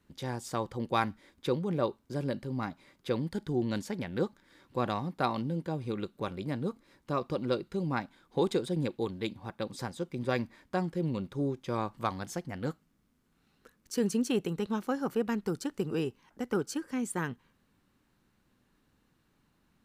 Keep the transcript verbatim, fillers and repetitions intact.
tra sau thông quan, chống buôn lậu, gian lận thương mại, chống thất thu ngân sách nhà nước. Qua đó tạo nâng cao hiệu lực quản lý nhà nước, tạo thuận lợi thương mại, hỗ trợ doanh nghiệp ổn định hoạt động sản xuất kinh doanh, tăng thêm nguồn thu cho vào ngân sách nhà nước. Trường Chính trị tỉnh Thanh Hóa phối hợp với Ban tổ chức Tỉnh ủy đã tổ chức khai giảng